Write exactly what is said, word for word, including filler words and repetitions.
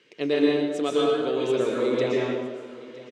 And then some other goalies that are way down